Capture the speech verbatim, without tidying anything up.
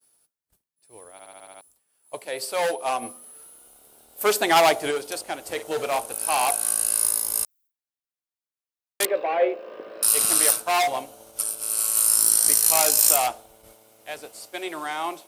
tool rack. Okay, so um, first thing I like to do is just kind of take a little bit off the top. Gigabyte, it can be a problem because uh, as it's spinning around,